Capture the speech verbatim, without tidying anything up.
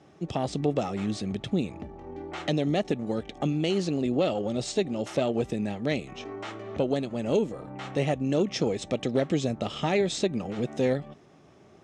and possible values in between. And their method worked amazingly well when a signal fell within that range. But when it went over, they had no choice but to represent the higher signal with their